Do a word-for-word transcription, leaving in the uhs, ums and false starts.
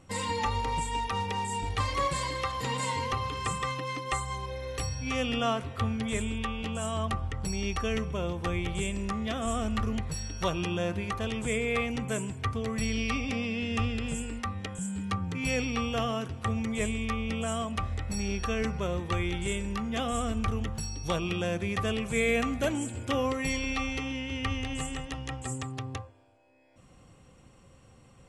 எல்லாருக்கும் எல்லாம் நிகழ்பவை எஞ்ஞான்றும் வல்லறிதல் வேந்தன் தொழில். எல்லாருக்கும் எல்லாம் நிகழ்பவை எஞ்ஞான்றும் வல்லறிதல் வேந்தன் தொழில்.